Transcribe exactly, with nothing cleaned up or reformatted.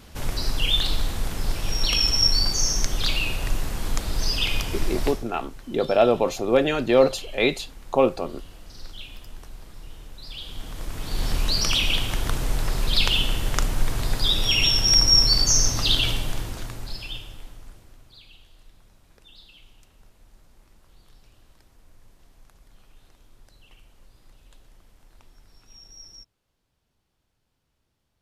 y Putnam, y operado por su dueño George H. Colton.